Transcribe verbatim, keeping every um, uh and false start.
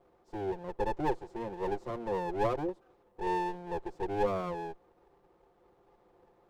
Sí, en operativos se siguen realizando diarios en lo que sería